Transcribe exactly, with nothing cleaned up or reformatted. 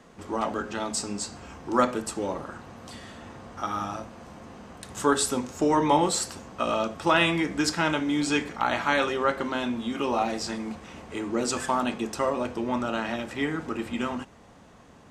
Robert Johnson's repertoire. Uh, first and foremost, uh, playing this kind of music, I highly recommend utilizing a resophonic guitar like the one that I have here, but if you don't